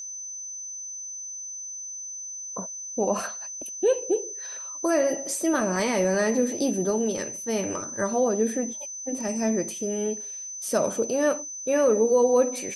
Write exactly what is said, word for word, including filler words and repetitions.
我我感觉喜马拉雅原来就是一直都免费嘛，然后我就是最近才开始听小说，因为因为如果我只